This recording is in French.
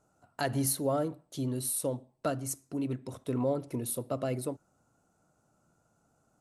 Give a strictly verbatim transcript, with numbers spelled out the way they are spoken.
à des soins qui ne sont pas disponibles pour tout le monde, qui ne sont pas, par exemple,